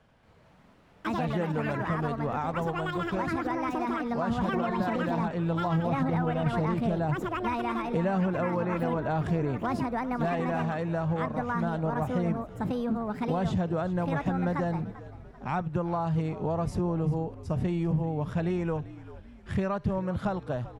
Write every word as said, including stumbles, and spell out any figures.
أجل من حمد وأعظم من ذكر وأشهد أن لا إله إلا الله وحده لا شريك له إله الأولين والآخرين لا إله إلا هو الرحمن الرحيم وأشهد أن محمدا عبد الله ورسوله صفيه وخليله خيرته من خلقه